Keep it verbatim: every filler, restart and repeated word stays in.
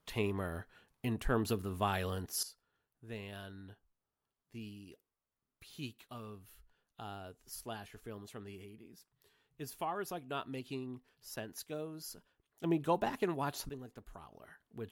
tamer in terms of the violence than the peak of uh, slasher films from the eighties. As far as like not making sense goes, I mean, go back and watch something like The Prowler, which